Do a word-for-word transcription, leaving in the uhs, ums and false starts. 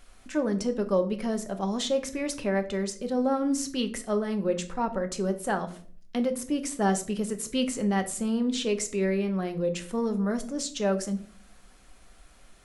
Natural and typical because of all Shakespeare's characters, it alone speaks a language proper to itself. And it speaks thus because it speaks in that same Shakespearean language full of mirthless jokes and